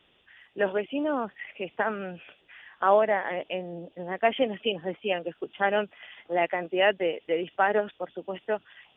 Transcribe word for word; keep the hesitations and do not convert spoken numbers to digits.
los vecinos que están ahora en, en la calle sí nos decían que escucharon la cantidad de, de disparos, por supuesto,